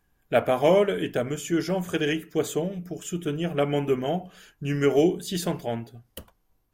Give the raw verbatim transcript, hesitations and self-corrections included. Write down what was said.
La parole est à Monsieur Jean-Frédéric Poisson, pour soutenir l'amendement numéro six cent trente.